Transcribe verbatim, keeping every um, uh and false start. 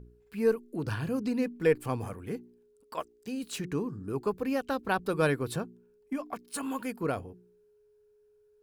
पियर उधारो दिने प्लेटफर्महरूले कति छिटो लोकप्रियता प्राप्त गरेको छ, यो अचम्मकै कुरा हो।